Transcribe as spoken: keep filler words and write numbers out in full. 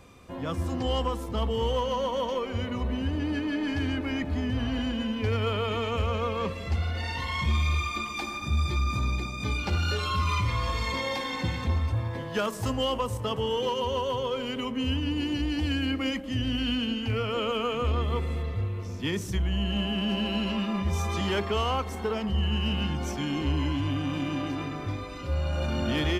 Я снова с тобой, любимый Киев. Я снова с тобой, любимый Киев. Здесь листья, как страницы.